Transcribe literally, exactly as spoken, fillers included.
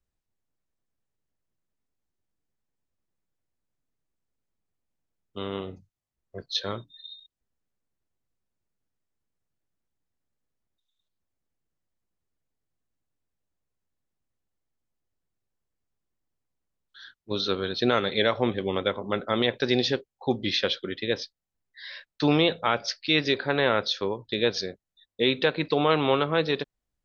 हम्म। अच्छा। বুঝতে পেরেছি। না না, এরকম ভেবো না। দেখো, মানে আমি একটা জিনিসে খুব বিশ্বাস করি, ঠিক আছে? তুমি আজকে যেখানে আছো, ঠিক আছে, এইটা কি তোমার মনে হয় যে এটা